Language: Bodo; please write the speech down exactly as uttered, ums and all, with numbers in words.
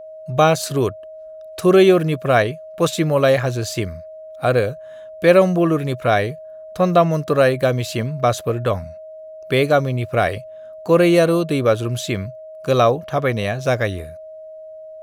बास रुट: थुरैयूरनिफ्राय पचीमलाई हाजोसिम आरो पेरम्बलूरनिफ्राय थन्डामन्तुरई गामिसिम बासफोर दं। बे गामिनिफ्राय करैयारू दैबाज्रुमसिम गोलाव थाबायनाया जागायो।